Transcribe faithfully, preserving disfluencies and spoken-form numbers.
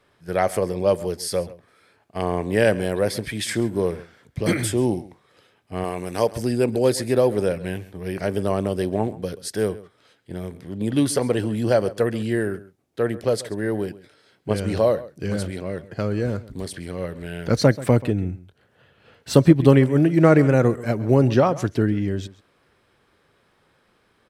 that I fell in love with. So, um, yeah, man, rest in peace, Trugoy. Plug two. Um, and hopefully them boys will get over that, man. Even though I know they won't, but still, you know, when you lose somebody who you have a thirty-year, thirty-plus career with, must yeah. be hard. Yeah. Must be hard. Hell yeah. It must be hard, man. That's like, like fucking, fucking... Some people don't even... You're not even at, a, at one job for thirty years.